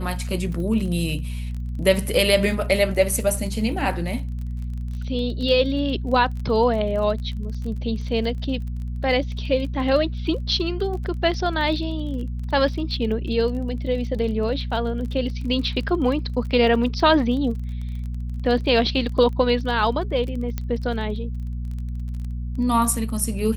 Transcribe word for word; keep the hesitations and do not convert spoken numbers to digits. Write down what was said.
temática de bullying e deve, ele, é bem, ele deve ser bastante animado, né? Sim, e ele, o ator é ótimo, assim, tem cena que parece que ele tá realmente sentindo o que o personagem tava sentindo. E eu vi uma entrevista dele hoje falando que ele se identifica muito, porque ele era muito sozinho. Então, assim, eu acho que ele colocou mesmo a alma dele nesse personagem. Nossa, ele conseguiu